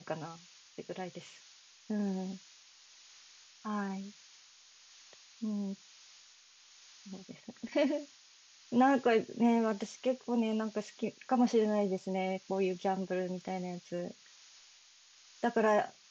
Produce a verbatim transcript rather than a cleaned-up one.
かなってぐらいです。うん。はい。うん。そうですね。なんかね、私結構ね、なんか好きかもしれないですね。こういうギャンブルみたいなやつ。だから、